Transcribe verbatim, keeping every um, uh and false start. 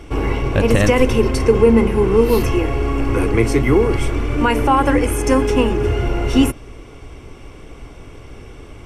A it tent. is dedicated to the women who ruled here. That makes it yours. My father is still king. He's